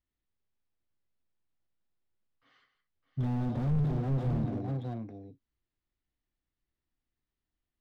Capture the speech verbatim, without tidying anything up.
음, 나는 항상, 뭐, 항상 뭐,